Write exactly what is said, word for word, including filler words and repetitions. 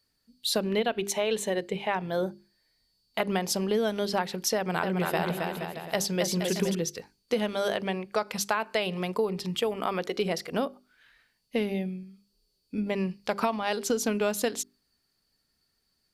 som netop i talesætte det her med, at man som leder er nødt til at acceptere, at man aldrig bliver færdig, færdig, færdig, altså med sin to-do-liste. Det her med, at man godt kan starte dagen med en god intention om, at det er det her skal nå. Øhm, men der kommer altid, som du også selv